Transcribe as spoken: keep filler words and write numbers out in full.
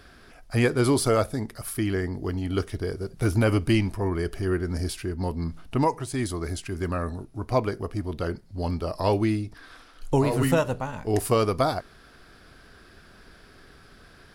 And yet there's also, I think, a feeling when you look at it that there's never been probably a period in the history of modern democracies or the history of the American Republic where people don't wonder, are we... Or are even we, further back. Or further back.